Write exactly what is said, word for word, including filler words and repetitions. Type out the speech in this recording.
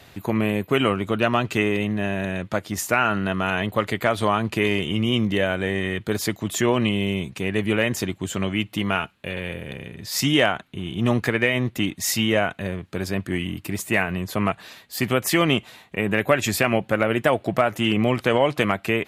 Come quello lo ricordiamo anche in eh, Pakistan, ma in qualche caso anche in India, le persecuzioni e le violenze di cui sono vittima eh, sia i, i non credenti sia eh, per esempio i cristiani, insomma situazioni eh, delle quali ci siamo per la verità occupati molte volte ma che